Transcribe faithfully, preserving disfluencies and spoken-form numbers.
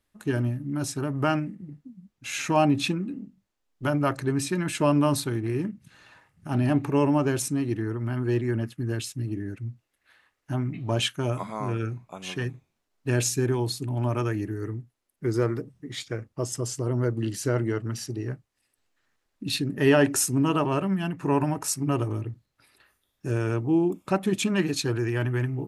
Yani mesela ben şu an için ben de akademisyenim, şu andan söyleyeyim. Yani hem programa dersine giriyorum, hem veri yönetimi dersine giriyorum. Hem başka e, Aha, şey anladım. dersleri olsun, onlara da giriyorum. Özel işte hassasların ve bilgisayar görmesi diye. İşin A I kısmına da varım, yani programa kısmına da varım. E, bu Katü için de geçerliydi. Yani benim bu